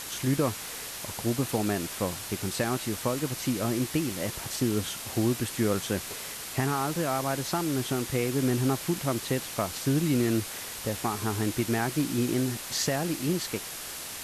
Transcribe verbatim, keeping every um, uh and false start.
Schlüter og gruppeformand for Det Konservative Folkeparti og en del af partiets hovedbestyrelse. Han har aldrig arbejdet sammen med Søren Pape, men han har fulgt ham tæt fra sidelinjen. Derfra har han bidt mærke i en særlig egenskab.